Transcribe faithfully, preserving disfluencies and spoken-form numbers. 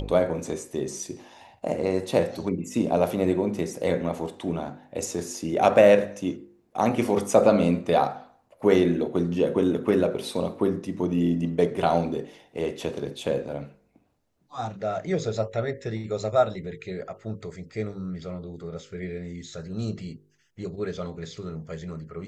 eh, con se stessi. Eh, certo, quindi sì, alla fine dei conti è è una fortuna essersi aperti anche forzatamente a quello, quel ge- quel- quella persona, quel tipo di, di background, eccetera, eccetera. Guarda, io so esattamente di cosa parli perché appunto finché non mi sono dovuto trasferire negli Stati Uniti, io pure sono cresciuto in un paesino di provincia